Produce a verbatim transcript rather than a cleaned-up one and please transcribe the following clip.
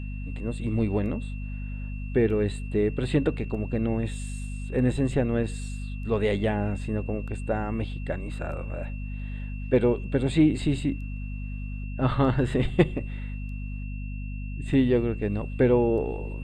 y muy buenos, pero este, pero siento que como que no es, en esencia no es lo de allá, sino como que está mexicanizado, ¿verdad? Pero, pero sí, sí, sí. Ajá, sí. Sí, yo creo que no, pero